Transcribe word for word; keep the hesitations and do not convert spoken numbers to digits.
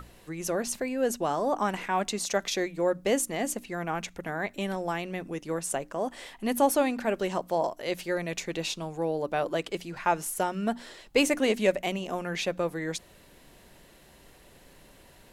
resource for you as well on how to structure your business if you're an entrepreneur in alignment with your cycle. And it's also incredibly helpful if you're in a traditional role about like if you have some, basically if you have any ownership over your